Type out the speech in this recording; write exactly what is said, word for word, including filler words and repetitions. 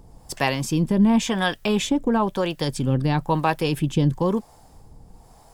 Transparency International, eșecul autorităților de a combate eficient corupția